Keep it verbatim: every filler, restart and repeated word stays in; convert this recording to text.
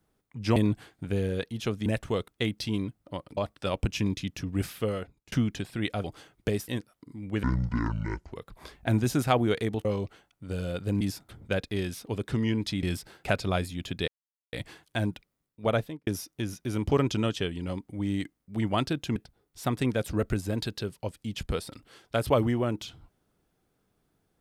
join the each of the network eighteen got the opportunity to refer two to three other based in within their network. And this is how we were able to grow the the needs that is, or the community is Catalyze U today. And what I think is is is important to note here, you know, we we wanted to make something that's representative of each person. That's why we weren't